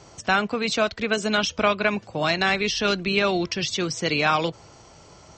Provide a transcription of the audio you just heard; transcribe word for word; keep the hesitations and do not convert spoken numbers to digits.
Stanković otkriva za naš program ko je najviše odbijao učešće u serijalu